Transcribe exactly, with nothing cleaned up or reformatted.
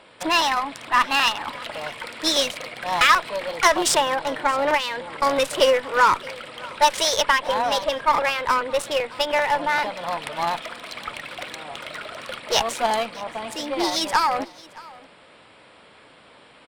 Now, right now, okay. He is out of his shell and crawling around on this here rock. Let's see if I can right. make him crawl around on this here finger of mine. Coming home tonight. Yes. Okay. Well, see, he is on.